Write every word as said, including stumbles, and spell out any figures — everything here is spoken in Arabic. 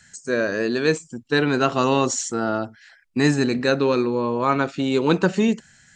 بس لبست الترم ده خلاص، آه، نزل الجدول و- وانا فيه وانت فيه.